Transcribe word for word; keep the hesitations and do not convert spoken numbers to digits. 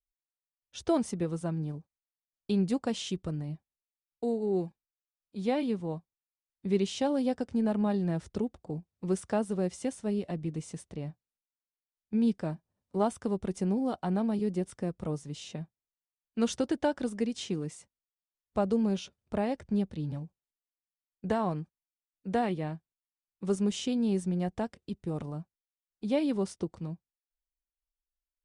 Что он себе возомнил? Индюк ощипанный. У-у, я его. Верещала я как ненормальная в трубку, высказывая все свои обиды сестре. Мика, ласково протянула она мое детское прозвище. Ну что ты так разгорячилась? Подумаешь, проект не принял. Да он. Да я. Возмущение из меня так и перло. Я его стукну.